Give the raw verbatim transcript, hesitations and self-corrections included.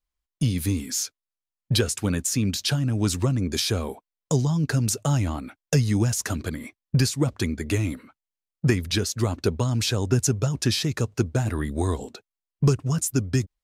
E Vs. Just when it seemed China was running the show, along comes ION, a U S company, disrupting the game. They've just dropped a bombshell that's about to shake up the battery world. But what's the big